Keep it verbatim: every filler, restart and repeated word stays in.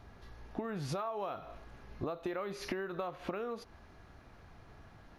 Kurzawa, lateral esquerdo da França.